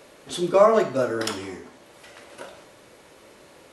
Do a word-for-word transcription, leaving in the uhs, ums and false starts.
some garlic butter in here.